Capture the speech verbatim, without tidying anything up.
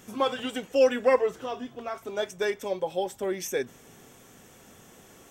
His mother using forty rubbers. Called Equinox the next day, told him the whole story. He said,